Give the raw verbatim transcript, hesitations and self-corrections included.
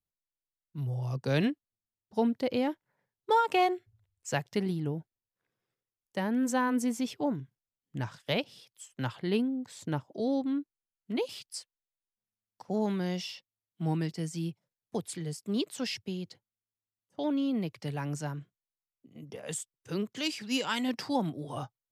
»Morgen?« brummte er. »Morgen«, sagte Lilo. Dann sahen sie sich um. Nach rechts, nach links, nach oben. Nichts. »Komisch«, murmelte sie. »Butzel ist nie zu spät.« Toni nickte langsam. »Der ist pünktlich wie eine Turmuhr«,